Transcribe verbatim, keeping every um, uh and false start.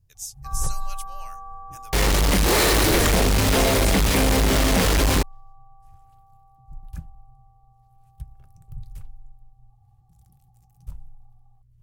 It's it's so much more. And the